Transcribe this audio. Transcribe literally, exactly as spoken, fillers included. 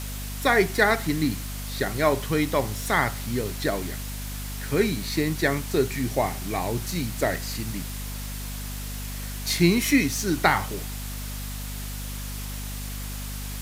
在家庭里想要推动萨提尔教养，可以先将这句话牢记在心里。情绪是大火，